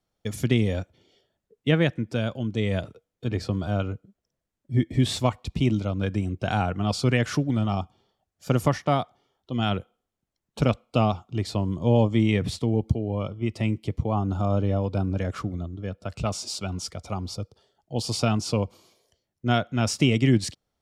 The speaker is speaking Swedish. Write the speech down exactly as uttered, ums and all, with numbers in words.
För det, jag vet inte om det liksom är hur, hur svartpillrande det inte är. Men alltså reaktionerna, för det första, de är trötta, liksom, åh, vi står på, vi tänker på anhöriga och den reaktionen, du vet, det klassiskt svenska tramset. Och så sen så, när, när Stegrud